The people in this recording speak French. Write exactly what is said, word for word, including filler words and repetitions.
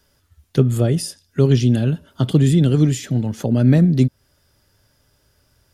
Top Vice, l'original, introduisit une révolution dans le format même des